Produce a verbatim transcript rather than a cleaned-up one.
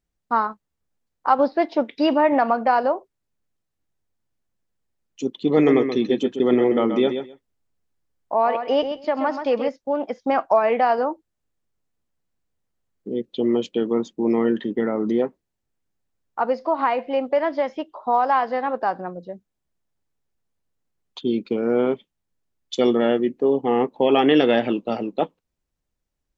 हाँ। अब उसमें चुटकी भर नमक डालो। चुटकी भर नमक, ठीक है, चुटकी भर नमक डाल दिया। और एक चम्मच टेबल स्पून इसमें ऑयल डालो। एक चम्मच टेबल स्पून ऑयल, ठीक है, डाल दिया। अब इसको हाई फ्लेम पे ना, जैसी खौल आ जाए ना बता देना मुझे। ठीक है, चल रहा है अभी तो। हाँ, कॉल आने लगा है हल्का हल्का।